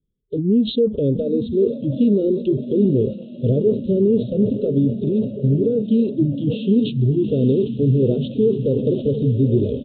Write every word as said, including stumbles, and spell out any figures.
उन्नीस सौ पैंतालीस में इसी नाम की फिल्म में राजस्थानी संत कवयित्री मीरा की उनकी शीर्ष भूमिका ने उन्हें राष्ट्रीय स्तर पर प्रसिद्धि दिलाई।